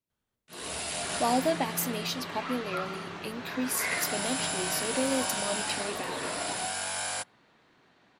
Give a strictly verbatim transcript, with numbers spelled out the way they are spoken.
While the vaccination's popularity increased exponentially, so did its monetary value.